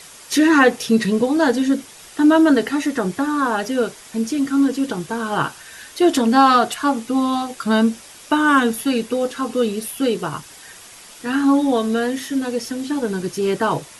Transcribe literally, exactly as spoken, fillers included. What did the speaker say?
其实还挺成功的，就是他慢慢的开始长大，就很健康的就长大了，就长到差不多可能半岁多，差不多一岁吧。然后我们是那个乡下的那个街道，